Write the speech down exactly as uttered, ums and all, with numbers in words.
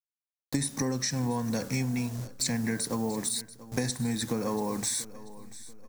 This production won the Evening Standards Awards Best Musical Awards.